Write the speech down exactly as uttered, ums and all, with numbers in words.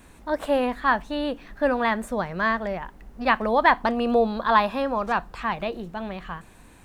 โอเคค่ะพี่คือโรงแรมสวยมากเลยอะอยากรู้ว่าแบบมันมีมุมอะไรให้มดแบบถ่ายได้อีกบ้างไหมคะ